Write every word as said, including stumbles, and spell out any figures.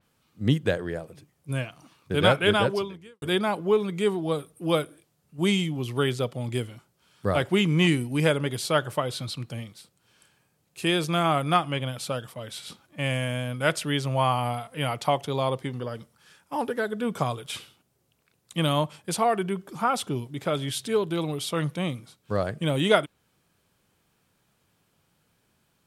meet that reality. Yeah, they're that, not. They're not willing to give it. They're not willing to give it what what we was raised up on giving. Right. Like we knew we had to make a sacrifice in some things. Kids now are not making that sacrifice, and that's the reason why you know I talk to a lot of people and be like, I don't think I could do college. You know, it's hard to do high school because you're still dealing with certain things. Right. You know, you got